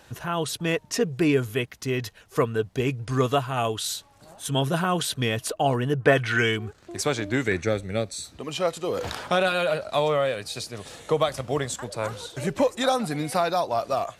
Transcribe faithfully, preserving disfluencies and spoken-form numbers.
housemate to be evicted from the Big Brother house. Some of the housemates are in the bedroom. Especially duvet drives me nuts. Don't want to try to do it? I, I, I, oh, all right, it's just, it'll go back to boarding school times. If you put your hands in inside out like that,